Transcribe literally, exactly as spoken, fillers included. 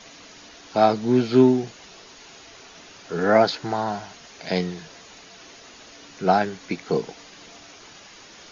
Kalguksu, Rajma and Lime Pickle